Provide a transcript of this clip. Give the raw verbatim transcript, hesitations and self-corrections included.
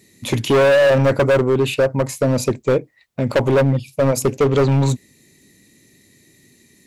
Türkiye'ye her ne kadar böyle şey yapmak istemesek de, yani kabullenmek istemesek de biraz muz